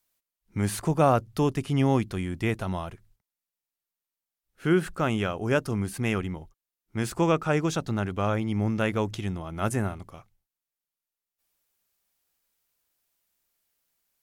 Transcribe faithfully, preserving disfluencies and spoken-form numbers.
息子が圧倒的に多いというデータもある。夫婦間や親と娘よりも息子が介護者となる場合に問題が起きるのはなぜなのか。